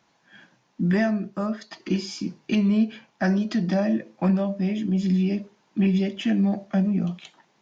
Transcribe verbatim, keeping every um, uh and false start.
Bernt Hoft est né à Nittedal en Norvège mais vit actuellement à New York.